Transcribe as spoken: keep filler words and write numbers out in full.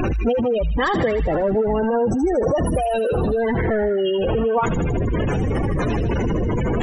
maybe it's not great that everyone knows you. Let's say you're in a hurry and you walk